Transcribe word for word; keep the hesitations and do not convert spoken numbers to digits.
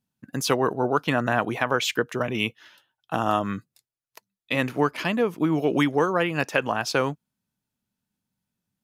And so we're we're working on that. We have our script ready. Um, and we're kind of, we we were writing a Ted Lasso